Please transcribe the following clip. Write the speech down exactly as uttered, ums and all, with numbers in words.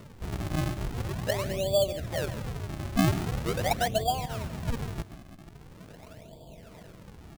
Spinning all over the place. Up on the line.